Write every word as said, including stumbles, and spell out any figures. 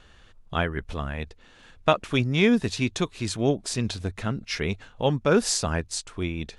I replied, "But we knew that he took his walks into the country on both sides Tweed."